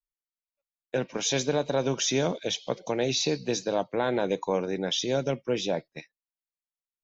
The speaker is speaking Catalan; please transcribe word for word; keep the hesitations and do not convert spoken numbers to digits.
El procés de la traducció es pot conèixer des de la plana de coordinació del projecte.